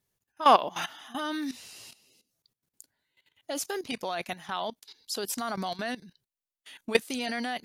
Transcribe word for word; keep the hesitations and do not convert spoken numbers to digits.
Oh, um, it's been people I can help, so it's not a moment. With the internet